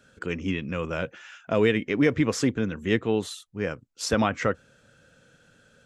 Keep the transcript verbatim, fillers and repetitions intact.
and he didn't know that. Uh, we had a, we have people sleeping in their vehicles. We have semi truck